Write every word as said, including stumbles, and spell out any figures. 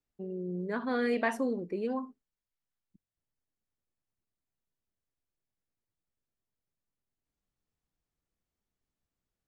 Ừ, nó hơi ba xu một tí đúng không?